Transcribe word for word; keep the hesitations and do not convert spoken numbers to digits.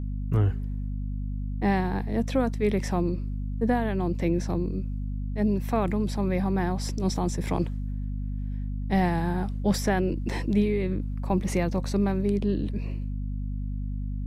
Nej. Eh, jag tror att vi liksom, det där är någonting som, en fördom som vi har med oss någonstans ifrån. Eh, och sen, det är ju komplicerat också, men vi,